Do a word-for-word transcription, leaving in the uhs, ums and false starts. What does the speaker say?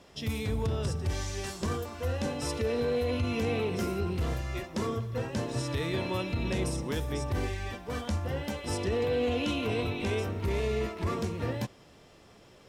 She would stay in one place, stay in one place, stay in one place with me, stay in one place, stay.